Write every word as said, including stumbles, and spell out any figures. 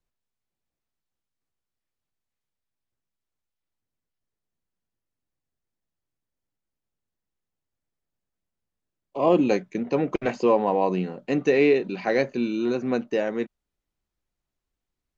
اقول لك انت ممكن نحسبها مع بعضينا. انت ايه الحاجات اللي لازم تعمل؟